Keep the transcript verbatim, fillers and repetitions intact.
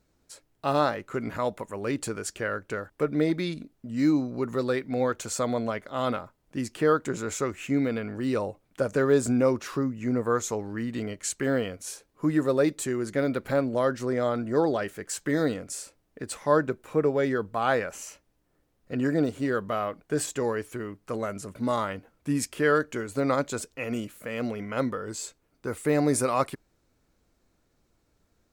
I couldn't help but relate to this character, but maybe you would relate more to someone like Anna. These characters are so human and real that there is no true universal reading experience. Who you relate to is going to depend largely on your life experience. It's hard to put away your bias. And you're going to hear about this story through the lens of mine. These characters, they're not just any family members. They're families that occupy